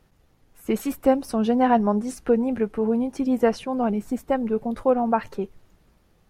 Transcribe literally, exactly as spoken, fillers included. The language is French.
Ces systèmes sont généralement disponibles pour une utilisation dans les systèmes de contrôle embarqués.